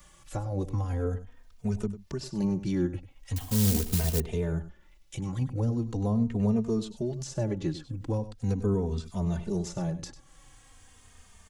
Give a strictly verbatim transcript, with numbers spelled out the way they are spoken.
foul with mire, with a bristling beard and hung with matted hair, it might well have belonged to one of those old savages who dwelt in the burrows on the hillsides.